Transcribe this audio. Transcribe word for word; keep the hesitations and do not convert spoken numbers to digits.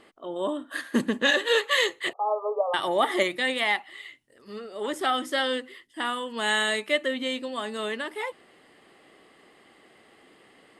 Ủa? Ê, bây giờ là ủa thiệt á ra. Ủa sao sao sao mà cái tư duy của mọi người nó khác